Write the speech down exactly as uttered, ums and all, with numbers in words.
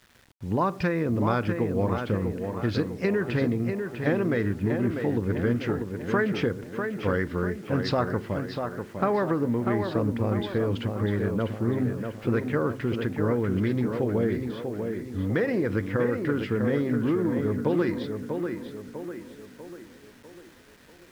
Latte and the Magical Waterstone is an entertaining, animated movie full of adventure, friendship, bravery, and sacrifice. However, the movie sometimes fails to create enough room for the characters to grow in meaningful ways. Many of the characters remain rude or bullies.